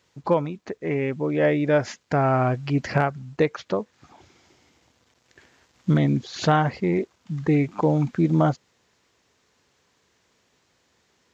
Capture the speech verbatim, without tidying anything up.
commit, eh, voy a ir hasta GitHub Desktop, mensaje de confirmación.